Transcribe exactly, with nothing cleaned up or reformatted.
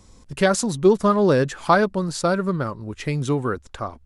The castle is built on a ledge high up on the side of a mountain which hangs over at the top.